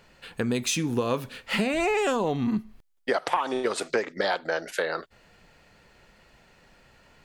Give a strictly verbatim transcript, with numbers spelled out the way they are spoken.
It makes you love ham. Yeah, Ponyo's a big Mad Men fan.